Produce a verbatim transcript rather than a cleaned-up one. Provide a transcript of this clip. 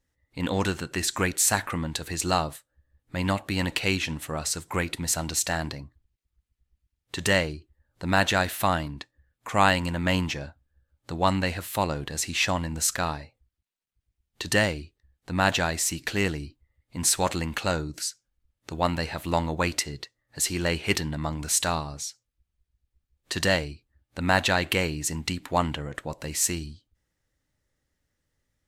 in order that this great sacrament of his love may not be an occasion for us of great misunderstanding. Today the Magi find, crying in a manger, the one they have followed as he shone in the sky. Today the Magi see clearly, in swaddling clothes, the one they have long awaited as he lay hidden among the stars. Today the Magi gaze in deep wonder at what they see.